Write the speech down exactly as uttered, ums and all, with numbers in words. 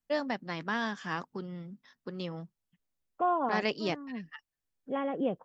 เรื่องแบบไหนบ้างอะคะคุณคุณนิวก็รายละเอีถ้ายดนะคะรายละเอียด